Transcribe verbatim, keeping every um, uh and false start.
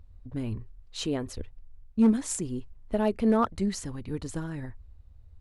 "Maine," she answered, "you must see that I cannot do so at your desire.